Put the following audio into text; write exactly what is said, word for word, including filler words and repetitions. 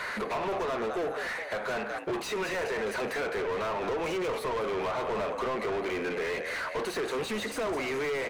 밥 먹고 나면 꼭 약간 오침을 해야 되는 상태가 되거나 너무 힘이 없어가지고 막 하거나 그런 경우들이 있는데 어떠세요? 점심 식사 후 이후에